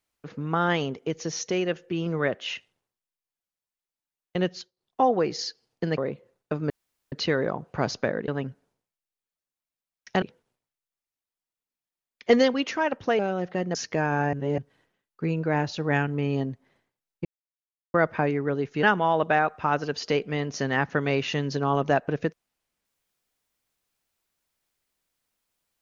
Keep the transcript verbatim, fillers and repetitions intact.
of mind. It's a state of being rich. And it's always in the category of material prosperity. And, and then we try to play, well, I've got no sky and they have green grass around me, and you know, up how you really feel. I'm all about positive statements and affirmations and all of that, but if it's